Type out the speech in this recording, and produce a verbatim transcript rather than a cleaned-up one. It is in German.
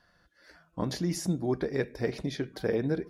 Anschließend wurde er technischer Trainer